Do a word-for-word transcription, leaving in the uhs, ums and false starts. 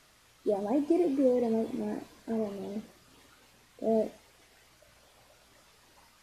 Yeah, I might get it good, I might not. I don't know. But